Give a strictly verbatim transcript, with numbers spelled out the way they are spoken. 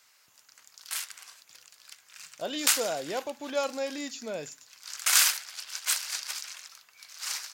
алиса я популярная личность